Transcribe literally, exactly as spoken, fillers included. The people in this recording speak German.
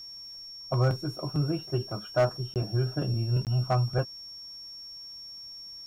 Aber es ist offensichtlich, dass staatliche Hilfe in diesem Umfang wegfällt.